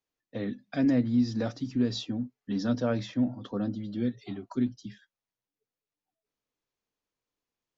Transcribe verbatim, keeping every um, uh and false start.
Elle analyse l'articulation, les interactions entre l'individuel et le collectif.